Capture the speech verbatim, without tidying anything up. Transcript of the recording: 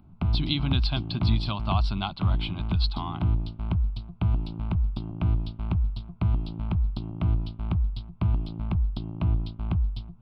to even attempt to detail thoughts in that direction at this time.